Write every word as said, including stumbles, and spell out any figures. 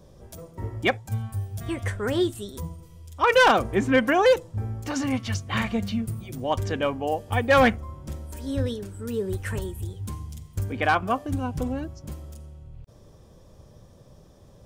Yep. You're crazy. I know, isn't it brilliant? Doesn't it just nag at you? You want to know more. I know it. Really, really crazy. We could have muffins afterwards.